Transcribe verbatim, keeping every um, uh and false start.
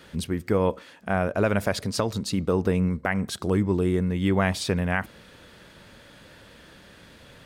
We've got uh, eleven F S Consultancy building banks globally in the U S and in Africa.